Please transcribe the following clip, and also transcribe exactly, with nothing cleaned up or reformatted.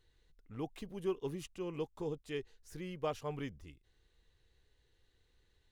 লক্ষ্মীপুজোর অভীষ্ট লক্ষ্য হচ্ছে শ্রী বা সমৃদ্ধি